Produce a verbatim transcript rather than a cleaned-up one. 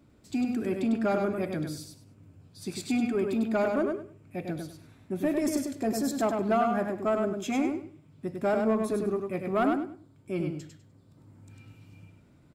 sixteen to eighteen carbon atoms. sixteen to eighteen carbon atoms. The fatty acid consists of a long hydrocarbon chain with carboxyl group at one end.